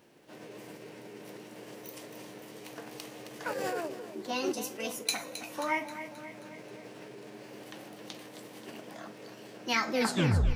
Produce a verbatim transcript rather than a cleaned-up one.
Again, just brace the cut to four. Now, there's